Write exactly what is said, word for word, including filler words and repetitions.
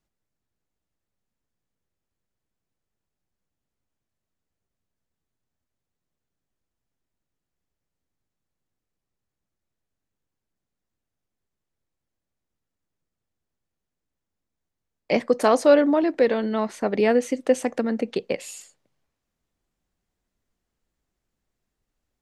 He escuchado sobre el mole, pero no sabría decirte exactamente qué es.